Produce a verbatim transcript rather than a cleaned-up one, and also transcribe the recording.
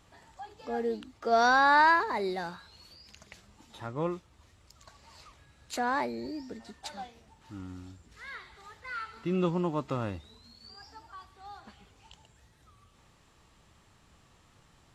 গরু গল ছাগল চাল বুঝি চাল হুম তিন দফনো কত হয়